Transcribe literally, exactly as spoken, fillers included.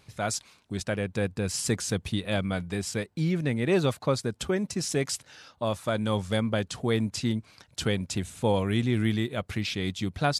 with us. We started at uh, six p.m. Uh, this uh, evening. It is, of course, the twenty-sixth of uh, November twenty twenty-four. Really, really appreciate you. Plus